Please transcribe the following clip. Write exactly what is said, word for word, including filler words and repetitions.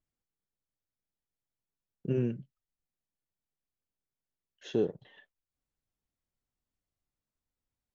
嗯，是。